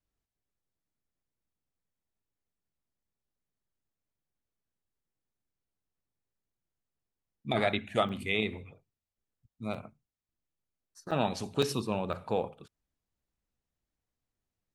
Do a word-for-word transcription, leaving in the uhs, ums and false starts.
magari più amichevole. Eh. No, no, su questo sono d'accordo.